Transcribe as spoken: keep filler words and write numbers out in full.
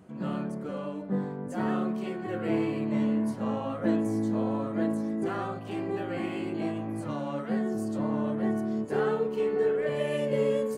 not go. Down came the rain in torrents, torrents. Down came the rain in torrents, torrents. Down came the rain in